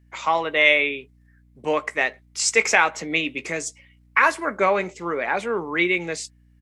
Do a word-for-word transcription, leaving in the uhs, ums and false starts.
holiday book that sticks out to me, because as we're going through it, as we're reading this